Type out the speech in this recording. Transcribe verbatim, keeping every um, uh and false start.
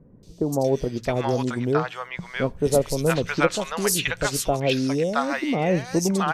Tem uma outra guitarra, uma de, um outra guitarra meu, de um amigo meu. O empresário falou, não, mas tira essa guitarra aí, é demais. Todo mundo